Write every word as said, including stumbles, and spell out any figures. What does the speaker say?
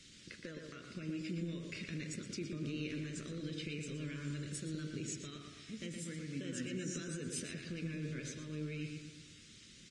built up where you can walk and it's not too boggy and there's older trees all around and it's a lovely spot. There's, really there's nice. been a buzzard circling over us while we read.